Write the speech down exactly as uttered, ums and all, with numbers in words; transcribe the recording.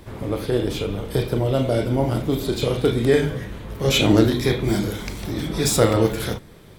حالا خیر انشالله احتمالاً بعد ما محدود سه چهار تا دیگه باشم ولی اب نداره یه صلواتی خط